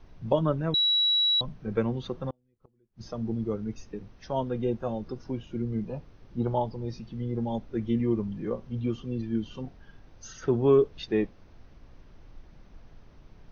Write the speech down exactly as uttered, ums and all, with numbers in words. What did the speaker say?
Bana ne var ve ben onu satın almayı kabul etmişsem bunu görmek isterim. Şu anda G T A altı full sürümüyle yirmi altı Mayıs iki bin yirmi altıda geliyorum diyor. Videosunu izliyorsun. Sıvı işte